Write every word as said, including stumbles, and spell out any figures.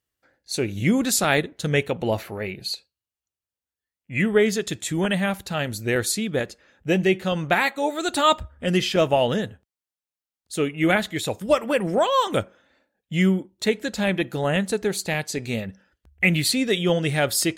So you decide to make a bluff raise. You raise it to two and a half times their C-bet, then they come back over the top and they shove all in. So you ask yourself, what went wrong? You take the time to glance at their stats again, and you see that you only have six